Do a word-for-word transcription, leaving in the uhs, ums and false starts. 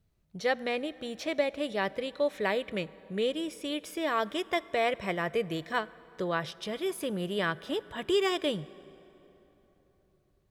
जब मैंने पीछे बैठे यात्री को फ्लाइट में मेरी सीट से आगे तक पैर फैलाते देखा तो आश्चर्य से मेरी आँखें फटी रह गईं।